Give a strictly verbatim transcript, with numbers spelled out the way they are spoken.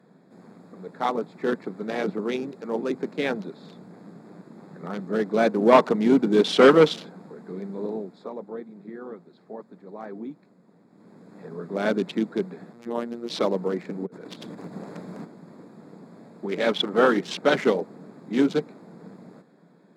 from the College Church of the Nazarene in Olathe, Kansas. And I'm very glad to welcome you to this service. We're doing a little celebrating here of this fourth of July week, and we're glad that you could join in the celebration with us. We have some very special music